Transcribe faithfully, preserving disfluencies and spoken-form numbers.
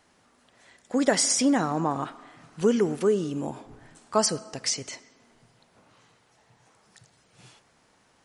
Kuidas sina oma võluvõimu kasutaksid?